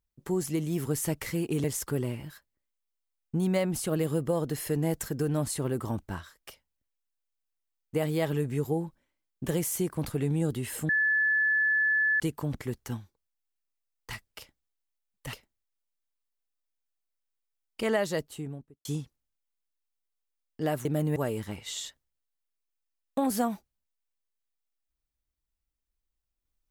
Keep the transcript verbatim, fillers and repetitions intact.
pose les livres sacrés et l'aile scolaire, ni même sur les rebords de fenêtres donnant sur le grand parc. Derrière le bureau, dressé contre le mur du fond, décompte le temps. Tac, tac. Quel âge as-tu, mon petit? La voix d'Emmanuel est rêche. Onze ans.